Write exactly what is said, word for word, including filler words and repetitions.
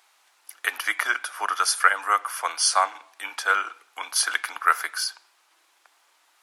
Entwickelt wurde das Framework von Sun, Intel und Silicon Graphics.